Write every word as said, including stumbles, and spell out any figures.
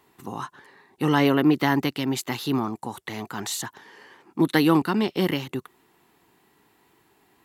kasvoa, jolla ei ole mitään tekemistä himon kohteen kanssa, mutta jonka me erehdyksimme